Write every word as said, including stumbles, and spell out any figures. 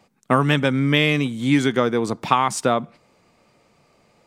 I remember many years ago there was a pastor